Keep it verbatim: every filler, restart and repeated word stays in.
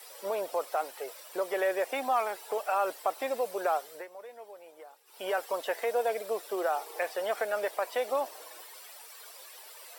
muy importante. Lo que le decimos al, al Partido Popular de Moreno Bonilla y al consejero de Agricultura, el señor Fernández Pacheco,